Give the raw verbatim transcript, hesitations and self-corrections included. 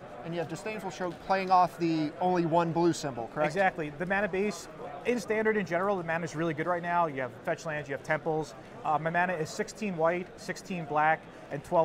And you have Disdainful Stroke playing off the only one blue symbol, correct? Exactly. The mana base, in Standard in general, the mana is really good right now. You have fetch lands, you have temples. Uh, my mana is sixteen white, sixteen black, and twelve